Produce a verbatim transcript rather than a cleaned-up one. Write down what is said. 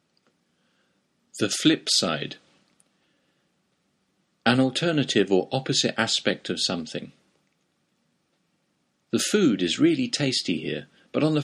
The flip side. An alternative or opposite aspect of something. The food is really tasty here, but on the